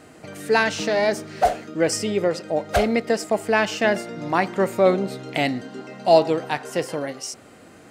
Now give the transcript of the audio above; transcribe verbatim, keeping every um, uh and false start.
flashes, receivers or emitters for flashes, microphones, and other accessories.